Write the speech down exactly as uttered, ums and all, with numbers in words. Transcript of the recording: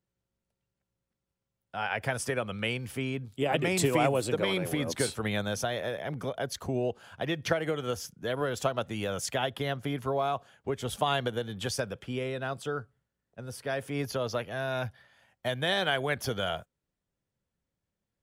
I, I kind of stayed on the main feed. Yeah, the I did too. Feed, I wasn't the going main feed's else. Good for me on this. I, I I'm gl- that's cool. I did try to go to the. Everybody was talking about the uh, Skycam feed for a while, which was fine, but then it just said the P A announcer and the Sky feed, so I was like, uh. And then I went to the